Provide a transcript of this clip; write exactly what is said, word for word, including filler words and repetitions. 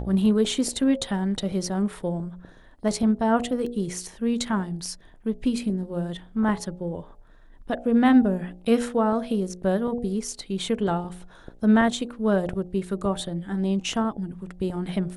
When he wishes to return to his own form, let him bow to the east three times, repeating the word Matabor. But remember, if while he is bird or beast he should laugh, the magic word would be forgotten and the enchantment would be on him